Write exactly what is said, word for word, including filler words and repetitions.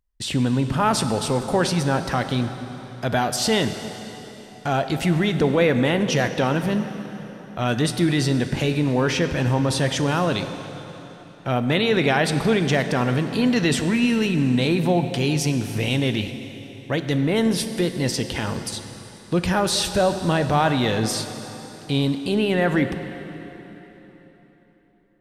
is humanly possible. So of course he's not talking about sin. Uh, if you read The Way of Men, Jack Donovan, uh, this dude is into pagan worship and homosexuality. Uh, many of the guys, including Jack Donovan, into this really navel-gazing vanity, right? The men's fitness accounts. Look how svelte my body is in any and every